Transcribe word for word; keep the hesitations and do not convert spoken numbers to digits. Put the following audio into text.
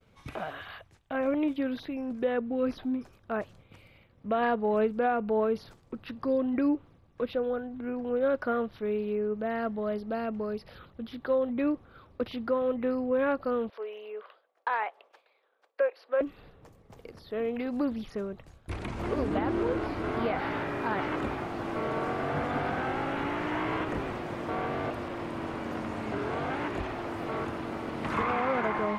I don't need you to sing Bad Boys for me. Alright. Bad boys, bad boys. What you gonna do? What you wanna do when I come for you? Bad boys, bad boys. What you gonna do? What you gonna do when I come for you? Alright. Thanks, man. It's very new movie soon. Ooh, Bad Boys? Yeah. Alright. Where would I go?